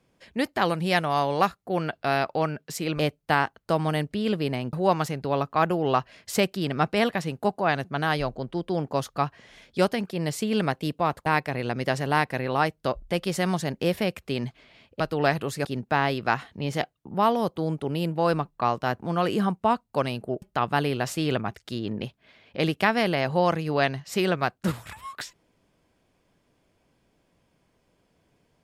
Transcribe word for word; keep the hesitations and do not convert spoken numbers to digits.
Nyt täällä on hienoa olla, kun ö, on silmä, että tommonen pilvinen, huomasin tuolla kadulla sekin. Mä pelkäsin koko ajan, että mä näen jonkun tutun, koska jotenkin ne silmätipat lääkärillä, mitä se lääkäri laittoi, teki semmoisen efektin, että tulehdus jokin päivä, niin se valo tuntui niin voimakkaalta, että mun oli ihan pakko niin kuin ottaa välillä silmät kiinni. Eli kävelee horjuen, silmät turvaksi.